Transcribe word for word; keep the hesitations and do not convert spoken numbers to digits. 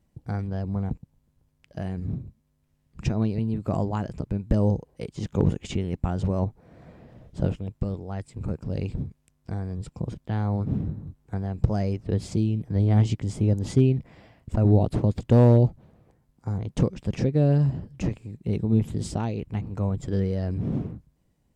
and then when I um, try when, you, when you've got a light that's not been built, it just goes extremely bad as well. So I'm just going to build the lighting quickly, and then just close it down, and then play the scene. And then as you can see on the scene, if I walk towards the door, and I touch the trigger, the trigger it will move to the side, and I can go into the um,